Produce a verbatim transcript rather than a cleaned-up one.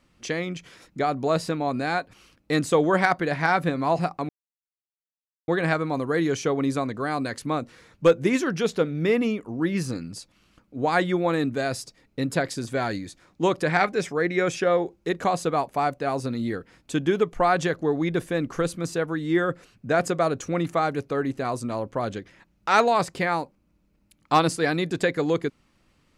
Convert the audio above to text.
change. God bless him on that. And so we're happy to have him. I'll ha- I'm, we're going to have him on the radio show when he's on the ground next month. But these are just a many reasons why you want to invest in Texas Values. Look, to have this radio show, it costs about five thousand dollars a year. To do the project where we defend Christmas every year, that's about a twenty-five thousand to thirty thousand dollars project. I lost count. Honestly, I need to take a look at